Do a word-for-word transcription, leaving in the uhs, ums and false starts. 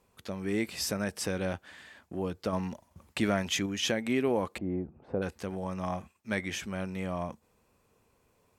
végig, hiszen egyszerre voltam kíváncsi újságíró, aki szerette volna megismerni a